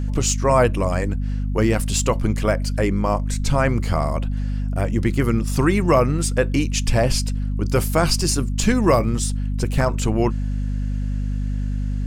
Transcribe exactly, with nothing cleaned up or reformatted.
For Stride Line, where you have to stop and collect a marked time card. Uh, you'll be given three runs at each test, with the fastest of two runs to count toward